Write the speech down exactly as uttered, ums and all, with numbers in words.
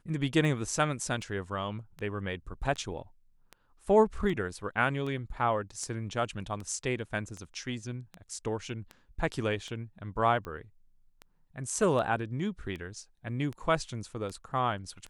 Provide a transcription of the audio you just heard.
In the beginning of the seventh century of Rome, they were made perpetual. Four praetors were annually empowered to sit in judgment on the state offenses of treason, extortion, peculation, and bribery. And Sylla added new praetors and new questions for those crimes which